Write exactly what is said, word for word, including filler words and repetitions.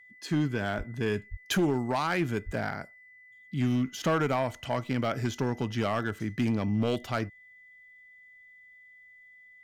to that, that to arrive at that, you started off talking about historical geography being a multi